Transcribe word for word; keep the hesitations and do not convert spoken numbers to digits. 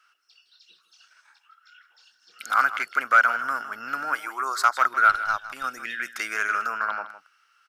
நானும் கிளிக் பண்ணி பார்க்குறேன். இன்னும் இன்னமும் இவ்வளோ சாப்பாடு கொடுக்குறானுங்க. அப்பயும் வந்து வில்வித்தை வீரர்கள் வந்து இன்னும் நம்ம